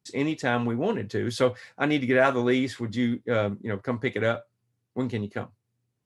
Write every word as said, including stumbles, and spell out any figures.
anytime we wanted to. So I need to get out of the lease. Would you, um, you know, come pick it up? When can you come?